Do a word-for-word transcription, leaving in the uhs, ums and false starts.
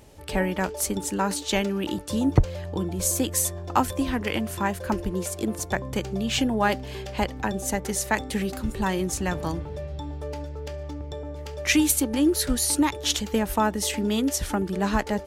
carried out since last January eighteenth, only six of the one hundred five companies inspected nationwide had unsatisfactory compliance level. Three siblings who snatched their father's remains from the Lahad